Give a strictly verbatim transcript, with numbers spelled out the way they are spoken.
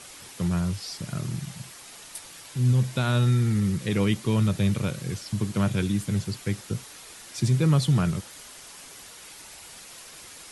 más um, no tan heroico, no tan es un poquito más realista en ese aspecto. Se siente más humano.